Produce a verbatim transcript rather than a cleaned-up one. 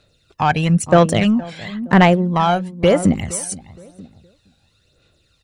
audience building, and I love business.